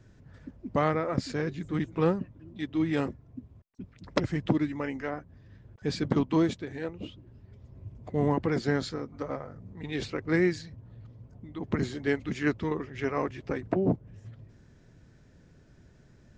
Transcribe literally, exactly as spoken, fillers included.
para a sede do IPLAN e do IAM. A Prefeitura de Maringá recebeu dois terrenos, com a presença da ministra Gleisi, do presidente, do diretor-geral de Itaipu,